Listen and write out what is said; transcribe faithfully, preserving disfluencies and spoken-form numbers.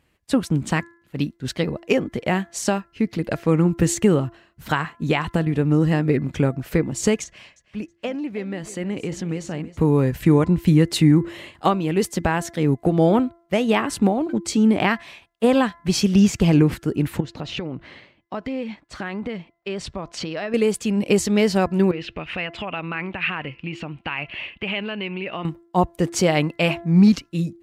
Tusind tak, fordi du skriver ind. Det er så hyggeligt at få nogle beskeder fra jer, der lytter med her mellem klokken fem og seks. Bliv endelig ved med at sende sms'er ind på fjorten fireogtyve. Om I har lyst til bare at skrive godmorgen, hvad jeres morgenrutine er, eller hvis I lige skal have luftet en frustration. Og det trængte Esper til. Og jeg vil læse din sms op nu, Esper, for jeg tror, der er mange, der har det ligesom dig. Det handler nemlig om opdatering af MitI.